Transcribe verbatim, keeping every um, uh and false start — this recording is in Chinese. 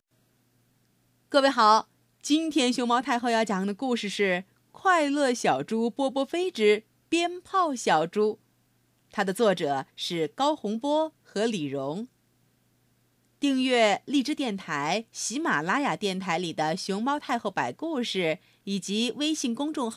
各位好，今天熊猫太后要讲的故事是《快乐小猪波波飞之鞭炮小猪》，它的作者是高洪波和李荣。订阅荔枝电台、喜马拉雅电台里的熊猫太后摆故事，以及微信公众号